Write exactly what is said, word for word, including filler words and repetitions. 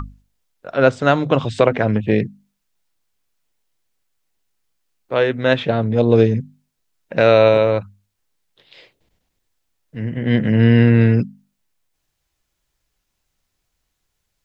بس انا ممكن اخسرك يا عم فين. طيب ماشي يا عم، يلا بينا. آه... م- م- م-